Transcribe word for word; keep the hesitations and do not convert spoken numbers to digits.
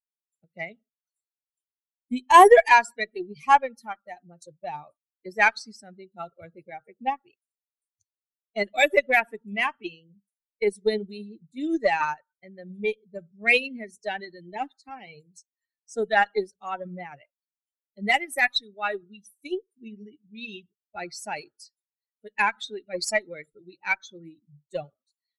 Okay? The other aspect that we haven't talked that much about is actually something called orthographic mapping. And orthographic mapping is when we do that and the, the brain has done it enough times so that is automatic. And that is actually why we think we read by sight, but actually by sight words, but we actually don't.